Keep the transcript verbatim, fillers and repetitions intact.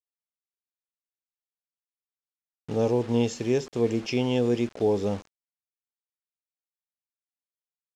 Народные средства лечения варикоза.